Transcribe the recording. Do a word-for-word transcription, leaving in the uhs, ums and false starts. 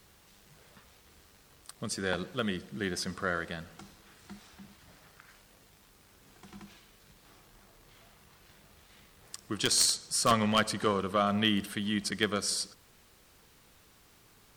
Once you're there, let me lead us in prayer again. We've just sung, Almighty God, of our need for you to give us